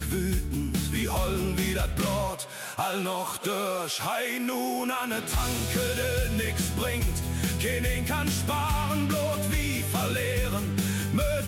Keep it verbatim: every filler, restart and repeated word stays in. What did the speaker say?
Wütend wie Hollen wie dat Blut, all noch durch. Hei nun an ne Tanke, de nix bringt. Kein kann sparen, Blut wie verlieren.